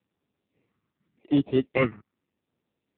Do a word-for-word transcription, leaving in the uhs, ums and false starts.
Úgyhogy az